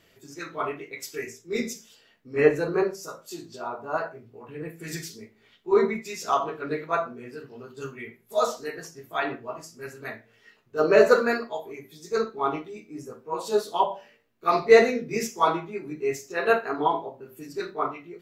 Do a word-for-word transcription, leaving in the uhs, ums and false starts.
Physical quantity express means measurement सबसे ज्यादा important है फिजिक्स में। कोई भी चीज आपने करने के बाद मेजर होना जरूरी है। First let us define what is measurement. The measurement of a physical quantity is the process of comparing this quantity with a standard amount of the physical quantity